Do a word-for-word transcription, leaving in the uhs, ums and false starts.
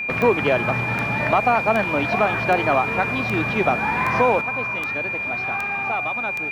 競技であります。また画面の一番左側ひゃくにじゅうきゅうばん宋武選手が出てきました。さあ間もなく